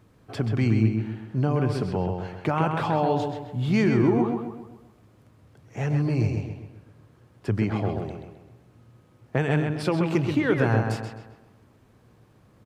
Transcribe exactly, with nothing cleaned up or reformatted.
to be noticeable. God calls you and me to be holy. And, and so we can hear that